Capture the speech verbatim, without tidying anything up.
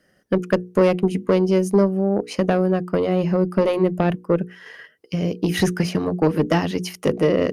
na przykład po jakimś błędzie znowu siadały na konia, jechały kolejny parkour i wszystko się mogło wydarzyć wtedy